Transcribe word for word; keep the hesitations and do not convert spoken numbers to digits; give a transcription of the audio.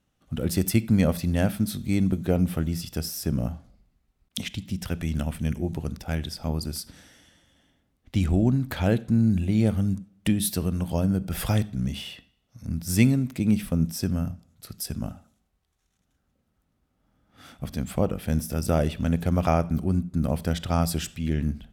Und als ihr Ticken mir auf die Nerven zu gehen begann, verließ ich das Zimmer. Ich stieg die Treppe hinauf in den oberen Teil des Hauses. Die hohen, kalten, leeren, düsteren Räume befreiten mich, und singend ging ich von Zimmer zu Zimmer. Auf dem Vorderfenster sah ich meine Kameraden unten auf der Straße spielen.